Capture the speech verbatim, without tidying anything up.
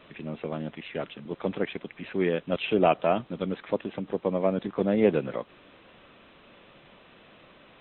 finansowania tych świadczeń, bo kontrakt się podpisuje na trzy lata, natomiast kwoty są proponowane tylko na jeden rok.